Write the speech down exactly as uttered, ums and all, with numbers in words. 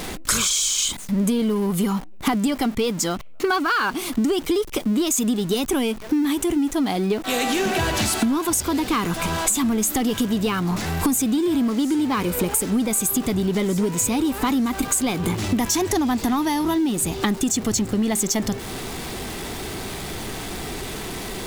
Diluvio. Addio campeggio. Ma va, due clic, due sedili dietro e mai dormito meglio. Nuovo Skoda Karoq. Siamo le storie che viviamo. Con sedili rimovibili Varioflex, guida assistita di livello due di serie e fari Matrix L E D. Da centonovantanove euro al mese. Anticipo cinquemilaseicento.